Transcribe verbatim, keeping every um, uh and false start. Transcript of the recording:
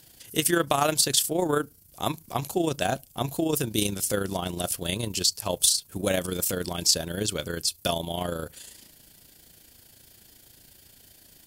If you're a bottom six forward, I'm I'm cool with that. I'm cool with him being the third line left wing and just helps whatever the third line center is, whether it's Bellemare or